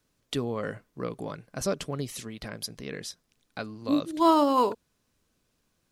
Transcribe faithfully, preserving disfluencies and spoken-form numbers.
adore Rogue One. I saw it twenty-three times in theaters. I loved. Whoa.